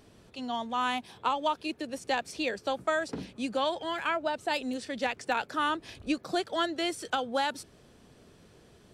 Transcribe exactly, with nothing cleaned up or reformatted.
online. I'll walk you through the steps here. So first, you go on our website, news for jax dot com. You click on this uh, web